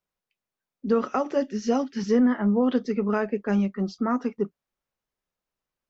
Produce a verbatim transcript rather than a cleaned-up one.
Door altijd dezelfde zinnen en woorden te gebruiken kan je kunstmatig de